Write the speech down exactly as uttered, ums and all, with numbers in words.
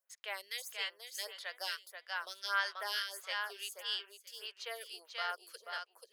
ꯁ꯭ꯀꯦꯅꯔꯁꯤꯡ ꯅꯠꯇ꯭ꯔꯒ ꯃꯉꯥꯜꯗ security feature ꯎꯕ ꯈꯨꯠꯅ